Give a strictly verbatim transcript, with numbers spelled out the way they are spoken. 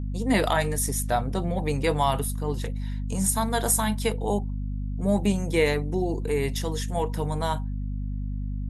Yine aynı sistemde mobbinge maruz kalacak. İnsanlara sanki o mobbinge, bu e, çalışma ortamına